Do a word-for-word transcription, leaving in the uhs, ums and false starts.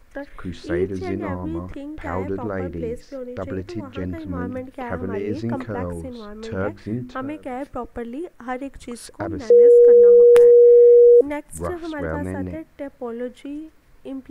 Crusaders in armour, powdered ladies, doubleted gentlemen, cavaliers in curls, Turks in turks, ruffs round their neck,